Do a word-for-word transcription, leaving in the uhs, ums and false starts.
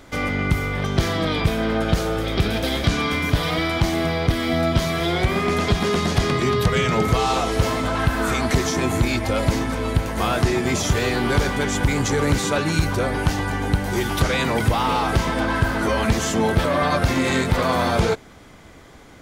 Il treno va finché c'è vita, ma devi scendere per spingere in salita. Il treno va con il suo capitale.